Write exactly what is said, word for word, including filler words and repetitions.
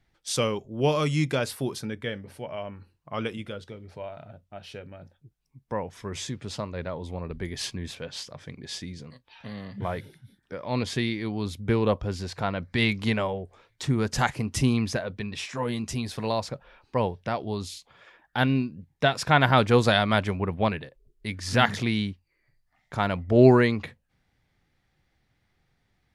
So what are you guys' thoughts on the game before um I'll let you guys go before I, I share mine? Bro, for a Super Sunday, that was one of the biggest snooze fests, I think, this season. Mm. Like, honestly, it was built up as this kind of big, you know, two attacking teams that have been destroying teams for the last... Bro, that was... And that's kind of how Jose, I imagine, would have wanted it. Exactly mm. kind of boring,